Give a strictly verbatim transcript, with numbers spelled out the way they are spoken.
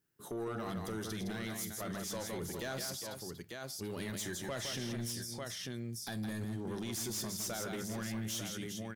record on Thursday nights by myself or with a guest. We will answer your questions, and then we will release this on Saturday morning.